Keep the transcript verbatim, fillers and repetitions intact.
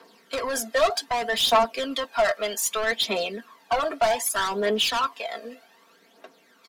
It was built by the Schocken department store chain, owned by Salman Schocken.